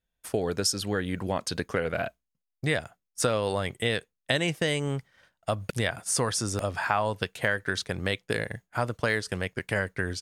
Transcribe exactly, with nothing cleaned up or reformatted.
for, this is where you'd want to declare that. Yeah. So like it, anything, uh, yeah, sources of how the characters can make their, how the players can make their characters,